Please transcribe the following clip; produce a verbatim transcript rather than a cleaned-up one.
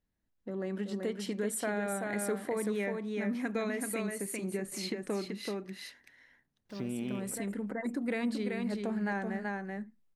Eu lembro Eu de ter lembro de tido ter essa, tido essa, essa essa euforia na euforia minha na minha adolescência, assim, de adolescência, assim, de assistir assistir todos. todos. Então, Então é Sim, é sempre um prazer muito muito grande grande retornar, né? retornar, né?